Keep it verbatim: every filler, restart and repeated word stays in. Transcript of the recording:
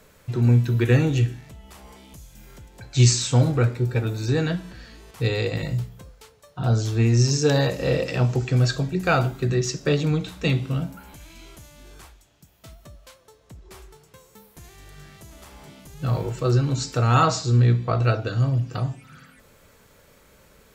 muito grande de sombra, que eu quero dizer, né? É, às vezes é, é, é um pouquinho mais complicado, porque daí você perde muito tempo, né? Ó, vou fazendo uns traços meio quadradão e tal.